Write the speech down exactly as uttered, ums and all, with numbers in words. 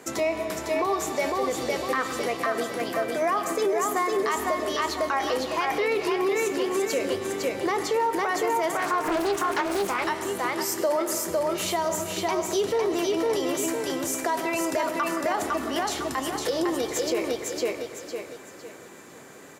Most definitive aspect of it. Rocks in the sand at the beach are a heterogeneous mixture. Natural processes have moved at sand, stones, stone shells, and even living things, scattering them across the beach as a mixture.